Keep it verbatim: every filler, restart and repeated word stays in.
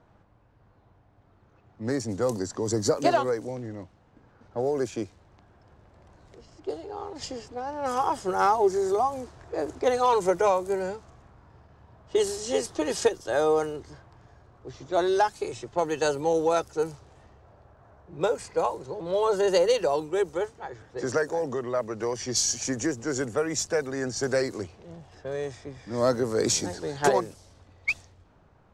Amazing dog, this goes exactly the right one, you know. How old is she? She's getting on. She's nine and a half now, which is long, getting on for a dog, you know. She's, she's pretty fit, though, and well, she's jolly lucky. She probably does more work than most dogs, or more than any dog in Great Britain, I should think. She's like all good Labradors. She's, she just does it very steadily and sedately. Yeah, so is she. No aggravation. Go on.